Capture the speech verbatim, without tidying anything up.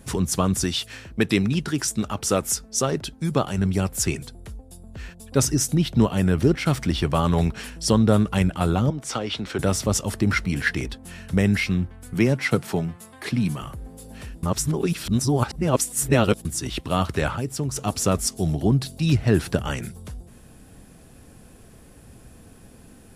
fünfundzwanzig mit dem niedrigsten Absatz seit über einem Jahrzehnt. Das ist nicht nur eine wirtschaftliche Warnung, sondern ein Alarmzeichen für das, was auf dem Spiel steht: Menschen, Wertschöpfung, Klima. sich brach der Heizungsabsatz um rund die Hälfte ein.